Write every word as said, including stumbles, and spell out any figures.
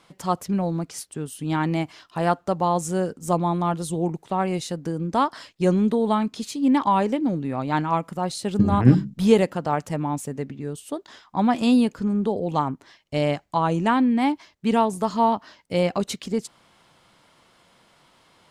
tatmin olmak istiyorsun. Yani hayatta bazı zamanlarda zorluklar yaşadığında yanında olan kişi yine ailen oluyor. Yani Hı arkadaşlarınla hı. bir yere kadar temas edebiliyorsun ama en yakınında olan e, ailenle biraz daha e, açık iletişim